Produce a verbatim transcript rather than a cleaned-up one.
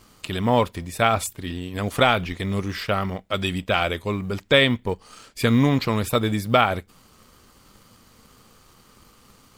che le morti, i disastri, i naufragi che non riusciamo ad evitare. Col bel tempo si annuncia un'estate di sbarchi.